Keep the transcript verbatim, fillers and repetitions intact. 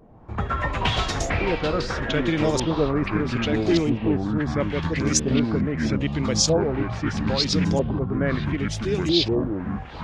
Četiri nova sluga na listi nas očekuju, ispoli su sa prethodne liste Luka Mix, Deep in My Soul, Ellipsis, Poison, Top of the Man i Philip Steele.